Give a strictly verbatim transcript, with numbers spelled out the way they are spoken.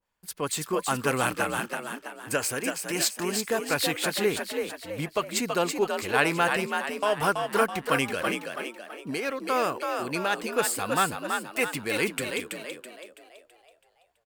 पछिको अन्तर्वार्तामा जसरी त्यस टोलीका प्रशिक्षकले विपक्षी दलको खेलाडीमाथि अभद्र टिप्पणी गरे, मेरो त उनीमाथिको सम्मान त्यति बेलै टुट्यो।